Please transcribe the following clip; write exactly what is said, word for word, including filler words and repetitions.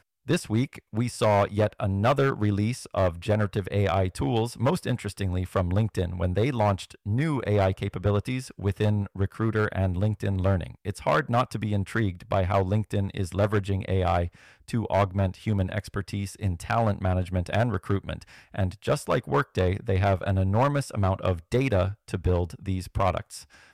This week, we saw yet another release of generative A I tools, most interestingly from LinkedIn, when they launched new A I capabilities within Recruiter and LinkedIn Learning. It's hard not to be intrigued by how LinkedIn is leveraging A I to augment human expertise in talent management and recruitment. And just like Workday, they have an enormous amount of data to build these products.